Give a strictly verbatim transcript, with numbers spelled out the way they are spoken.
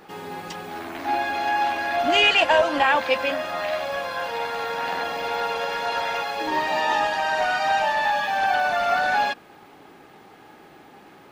Nearly home now, Pippin.